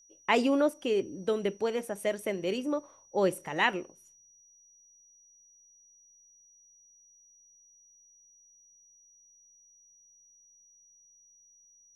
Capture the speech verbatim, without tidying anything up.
Hay unos que donde puedes hacer senderismo o escalarlos.